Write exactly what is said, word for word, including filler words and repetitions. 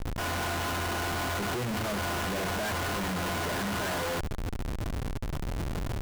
It didn't help that back when the Empire